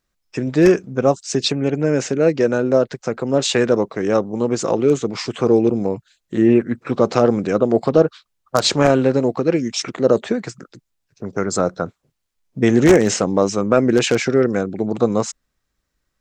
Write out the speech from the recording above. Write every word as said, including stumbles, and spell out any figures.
Şimdi draft seçimlerinde mesela genelde artık takımlar şeye de bakıyor. Ya bunu biz alıyoruz da bu şutör olur mu? İyi üçlük atar mı diye. Adam o kadar kaçma yerlerden o kadar iyi üçlükler atıyor ki şutörü zaten. Deliriyor insan bazen. Ben bile şaşırıyorum yani. Bunu burada nasıl?